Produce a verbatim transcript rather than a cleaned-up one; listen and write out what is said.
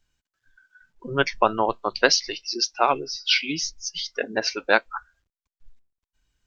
Unmittelbar nord-nordwestlich dieses Tales schließt sich der Nesselberg an.